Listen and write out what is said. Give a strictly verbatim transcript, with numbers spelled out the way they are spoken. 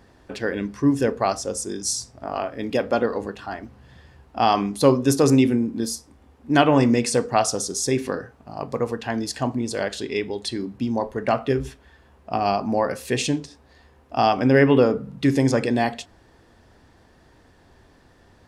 and improve their processes uh, and get better over time. Um, so this doesn't even, this not only makes their processes safer, uh, but over time these companies are actually able to be more productive, uh, more efficient, um, and they're able to do things like enact